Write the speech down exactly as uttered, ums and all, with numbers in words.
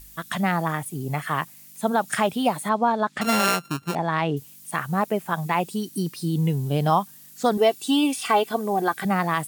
ลัคนาราศีนะคะสำหรับใครที่อยากทราบว่าลัคนาราศีคืออะไรสามารถไปฟังได้ที่ อี พี หนึ่งเลยเนาะส่วนเว็บที่ใช้คำนวณลัคนารา